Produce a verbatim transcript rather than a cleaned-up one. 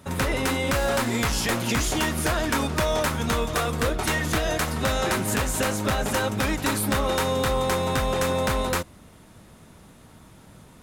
Ищет хищница любовь, но в охоте жертва, принцесса с позабытых снов.